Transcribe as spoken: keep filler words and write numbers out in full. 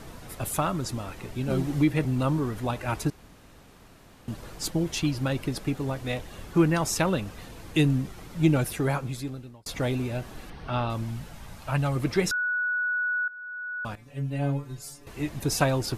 a farmer's market. You know, mm. we've had a number of like artists, small cheese makers, people like that, who are now selling in, you know, throughout New Zealand and Australia. Um, I know of a dress line, and now is it, the sales have